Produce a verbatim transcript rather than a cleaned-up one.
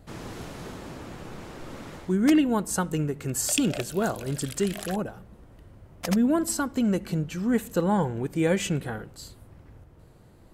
We really want something that can sink as well into deep water. And we want something that can drift along with the ocean currents.